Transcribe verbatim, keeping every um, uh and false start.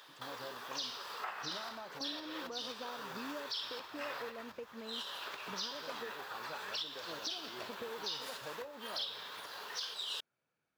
दो हज़ार वीस टोक्यो ओलंपिक में भारत